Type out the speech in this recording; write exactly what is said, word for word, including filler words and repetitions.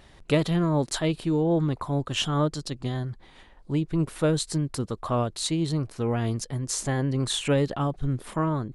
Get in, I'll take you all, Mikolka shouted again, leaping first into the cart, seizing the reins, and standing straight up in front.